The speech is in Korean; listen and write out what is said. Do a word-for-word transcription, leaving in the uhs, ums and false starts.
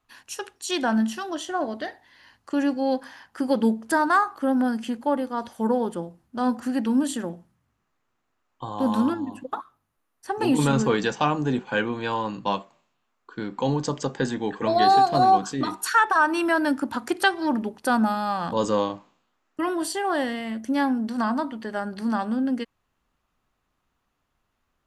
춥지. 나는 추운 거 싫어하거든? 그리고 그거 녹잖아? 그러면 길거리가 더러워져. 난 그게 너무 싫어. 너 눈 오는 게 아, 좋아? 삼백육십오 일. 녹으면서 이제 사람들이 밟으면 막 그 거무잡잡해지고 어, 그런 게 싫다는 어, 거지? 막 차 다니면은 그 바퀴자국으로 녹잖아. 맞아. 그런 거 싫어해. 그냥 눈 안 와도 돼. 난 눈 안 오는 게